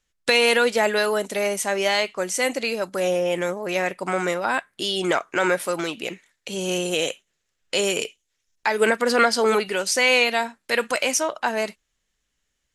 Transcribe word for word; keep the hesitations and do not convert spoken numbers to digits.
Pero ya luego entré a esa vida de call center y dije, bueno, voy a ver cómo me va. Y no, no me fue muy bien. Eh, eh, Algunas personas son muy groseras, pero pues eso, a ver.